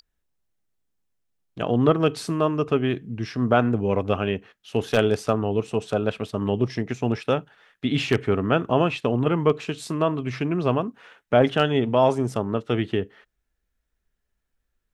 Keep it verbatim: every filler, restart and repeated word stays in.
Ya onların açısından da tabii düşün, ben de bu arada hani sosyalleşsem ne olur, sosyalleşmesem ne olur? Çünkü sonuçta bir iş yapıyorum ben. Ama işte onların bakış açısından da düşündüğüm zaman belki hani bazı insanlar tabii ki